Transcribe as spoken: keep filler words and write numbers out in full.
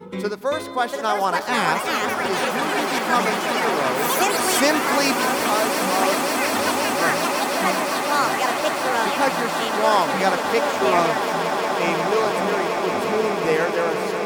So the first question I want to ask is, do you become a hero simply because of... Because you're strong. You got a picture of a military platoon there. There are